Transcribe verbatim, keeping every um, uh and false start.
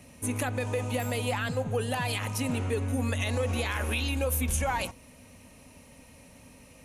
Tika bebe bia me ye I no go lie. Ajini bekum eno they I really no fit try.